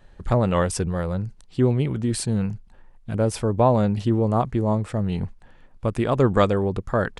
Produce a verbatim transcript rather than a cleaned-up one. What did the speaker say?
Pellinore, said Merlin, he will meet with you soon, and as for Balin, he will not be long from you. But the other brother will depart,